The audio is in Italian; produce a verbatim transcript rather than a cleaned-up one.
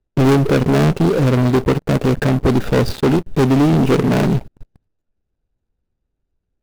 Gli internati erano deportati al campo di Fossoli e di lì in Germania.